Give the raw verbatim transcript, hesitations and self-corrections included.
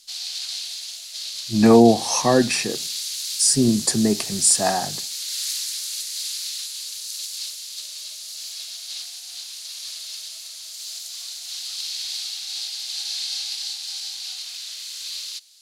No hardship seemed to make him sad.